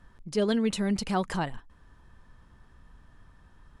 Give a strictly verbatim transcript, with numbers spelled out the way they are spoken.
Dylan returned to Calcutta.